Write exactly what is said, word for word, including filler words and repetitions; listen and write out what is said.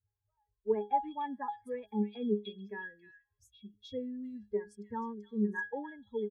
where everyone's up for it and anything goes. Shoot shoes, dirty dancing and that all-important